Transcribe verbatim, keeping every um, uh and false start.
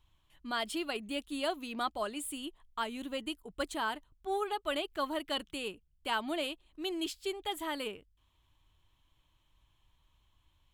माझी वैद्यकीय विमा पॉलिसी आयुर्वेदिक उपचार पूर्णपणे कव्हर करतेय त्यामुळे मी निश्चिंत झालेय.